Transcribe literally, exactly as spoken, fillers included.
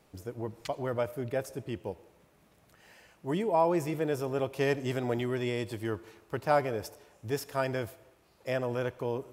that whereby food gets to people. Were you always, even as a little kid, even when you were the age of your protagonist, this kind of analytical